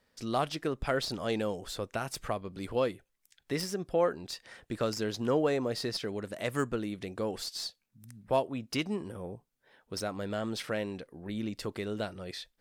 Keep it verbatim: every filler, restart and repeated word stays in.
logical person I know, so that's probably why. This is important because there's no way my sister would have ever believed in ghosts. What we didn't know was that my mum's friend really took ill that night.